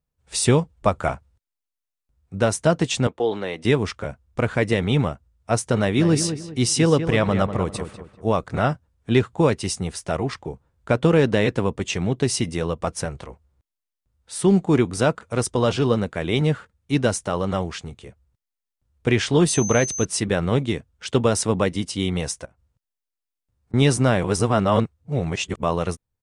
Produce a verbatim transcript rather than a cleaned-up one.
Все, пока. Достаточно полная девушка, проходя мимо, остановилась и села прямо напротив, у окна, легко оттеснив старушку, которая до этого почему-то сидела по центру. Сумку-рюкзак расположила на коленях и достала наушники. Пришлось убрать под себя ноги, чтобы освободить ей место. Не знаю, вызова на он, помощь бала раз.